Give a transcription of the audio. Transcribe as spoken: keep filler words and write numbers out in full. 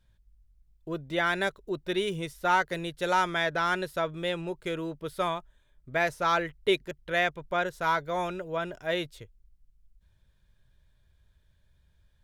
उद्यानक उत्तरी हिस्साक निचला मैदानसभमे मुख्य रूपसँ बैसाल्टिक ट्रैप पर सागौन वन अछि।